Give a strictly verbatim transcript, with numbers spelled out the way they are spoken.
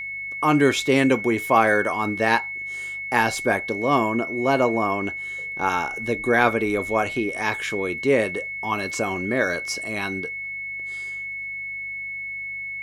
understandably fired on that aspect alone, let alone uh, the gravity of what he actually did on its own merits. And